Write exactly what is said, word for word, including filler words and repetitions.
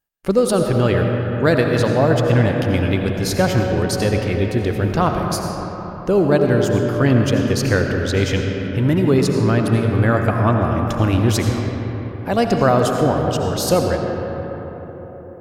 For those unfamiliar, Reddit is a large internet community with discussion boards dedicated to different topics. Though Redditors would cringe at this characterization, in many ways it reminds me of America Online twenty years ago. I like to browse forums or subreddit